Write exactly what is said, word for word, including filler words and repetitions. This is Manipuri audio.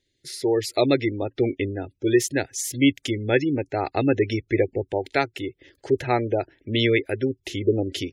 ꯁꯣꯔꯁ ꯑꯃꯒꯤ ꯃꯇꯨꯡ ꯏꯟꯅ ꯄꯨꯂꯤꯁꯅ ꯁ꯭ꯃꯤꯊꯀꯤ ꯃꯔꯤ ꯃꯇꯥ ꯑꯃꯗꯒꯤ ꯄꯤꯔꯛꯄ ꯄꯥꯎꯇꯥꯛꯀꯤ ꯈꯨꯠꯊꯥꯡꯗ ꯃꯤꯑꯣꯏ ꯑꯗꯨ ꯊꯤꯕ ꯉꯝꯈꯤ꯫